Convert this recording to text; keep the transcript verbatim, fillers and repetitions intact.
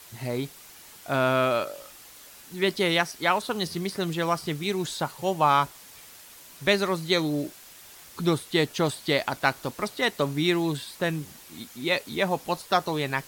Hej. Uh, viete, ja, ja osobne si myslím, že vlastne vírus sa chová bez rozdielu, kto ste, čo ste a takto. Proste je to vírus, ten, je, jeho podstatou je na,